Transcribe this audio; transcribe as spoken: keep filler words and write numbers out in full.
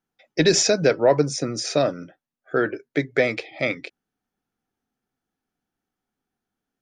It is said that Robinson's son heard Big Bank Hank.